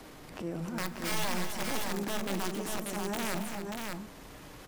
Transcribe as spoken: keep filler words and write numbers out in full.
제가 정답을 얘기했었잖아요.